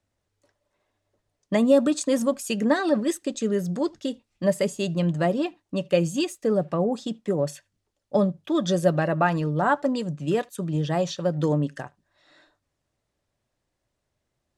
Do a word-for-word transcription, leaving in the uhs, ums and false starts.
На необычный звук сигнала выскочил из будки на соседнем дворе неказистый лопоухий пес. Он тут же забарабанил лапами в дверцу ближайшего домика.